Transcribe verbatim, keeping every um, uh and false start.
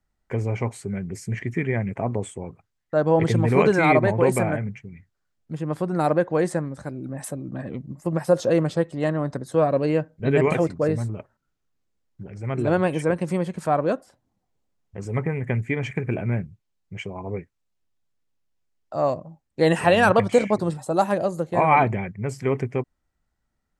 كذا شخص مات بس مش كتير يعني، اتعدى على الصوابع. طيب هو مش لكن المفروض ان دلوقتي العربيه الموضوع كويسه بقى ما... آمن شوية. مش المفروض ان العربيه كويسه ما تخل... ما يحصل ما... المفروض ما يحصلش اي مشاكل يعني وانت بتسوق العربيه ده لانها بتحوت دلوقتي، كويس؟ زمان لا. لا زمان لا، زمان مفيش زمان كده. كان في مشاكل في العربيات. زمان كان كان في مشاكل في الأمان، مش العربية. اه يعني حاليا يعني ما العربيات كانش. بتخبط ومش بيحصل لها حاجه قصدك اه يعني ولا عادي إيه؟ عادي، الناس دلوقتي